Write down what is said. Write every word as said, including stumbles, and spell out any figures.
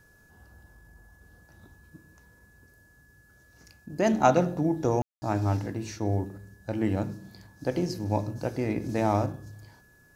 Then other two terms I have already showed earlier, that is what that is they are